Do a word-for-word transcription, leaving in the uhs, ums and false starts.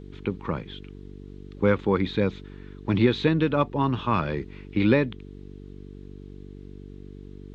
of Christ. Wherefore he saith, When he ascended up on high, he led